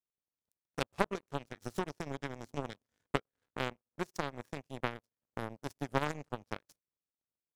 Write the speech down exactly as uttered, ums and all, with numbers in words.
the public context, the sort of thing we're doing this morning, but um, this time we're thinking about um, this divine context.